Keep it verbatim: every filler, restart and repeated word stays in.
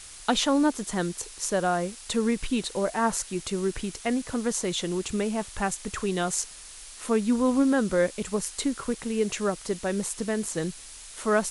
"I shall not attempt," said I, "to repeat or ask you to repeat any conversation which may have passed between us, for you will remember it was too quickly interrupted by Mister Benson for us